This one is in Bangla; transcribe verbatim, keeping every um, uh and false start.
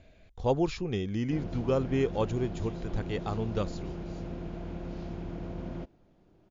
খবর শুনে লিলির দুগাল বেয়ে অঝোরে ঝরতে থাকে আনন্দাশ্রু